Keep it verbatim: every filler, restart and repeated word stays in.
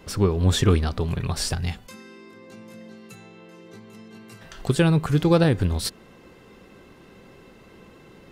すごい面白いなと思いましたね。こちらのクルトガダイブの